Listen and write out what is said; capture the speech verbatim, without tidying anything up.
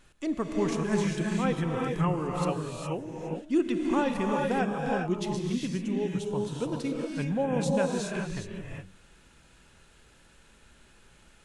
In proportion as you deprive him of the power of self-control, you deprive him of that upon which his individual responsibility and moral status depend.